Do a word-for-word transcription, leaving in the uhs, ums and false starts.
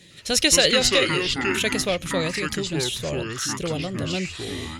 Sen ska jag, säga, jag, ska, jag ska försöka svara på frågan. Jag tycker att Torbjörn svarade strålande. Men